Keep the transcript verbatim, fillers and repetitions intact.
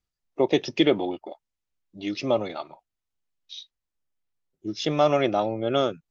그렇게 두 끼를 먹을 거야. 육십만 원이 남아. 육십만 원이 남으면은